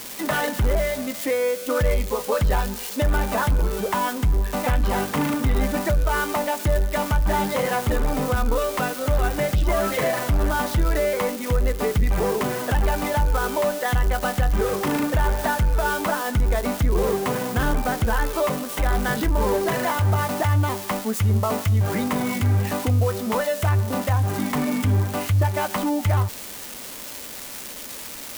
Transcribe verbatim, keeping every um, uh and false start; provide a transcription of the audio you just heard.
Nine me say today for Pojan, Nema Gambo to Ang, Kanjan, deliver to Pamanga says Kamatana, Semuambo, Bagro, and make sure they are sure and you want to pay people. Rakamira Pamo, Tarakabatato, Ratat Pamba and the Garifio, Namba Taco, Musiana, Jimo, Takabatana, Pusimba, Sivini, Kumboch Moya Sakudasi, Takatsuka.